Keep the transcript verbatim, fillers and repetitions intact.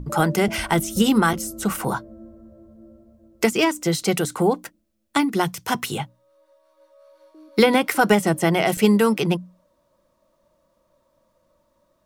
konnte als jemals zuvor. Das erste Stethoskop, ein Blatt Papier. Laennec verbessert seine Erfindung in den